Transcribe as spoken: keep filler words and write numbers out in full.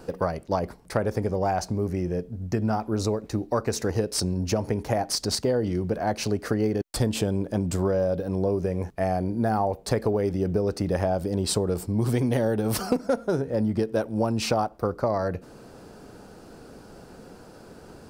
right. Like, try to think of the last movie that did not resort to orchestra hits and jumping cats to scare you, but actually created tension and dread and loathing, and now take away the ability to have any sort of moving narrative, and you get that one shot per card.